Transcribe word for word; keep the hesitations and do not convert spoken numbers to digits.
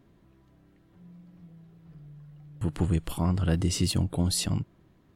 Vous pouvez prendre la décision consciente